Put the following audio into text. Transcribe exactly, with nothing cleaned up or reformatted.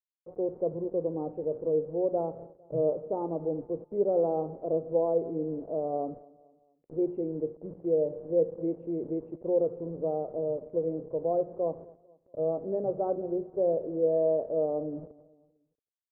odstotka bruto domačega proizvoda. Sama bom podpirala razvoj in večje investicije, več, večji, večji proračun za Slovensko vojsko. Ne nazadnje, veste, je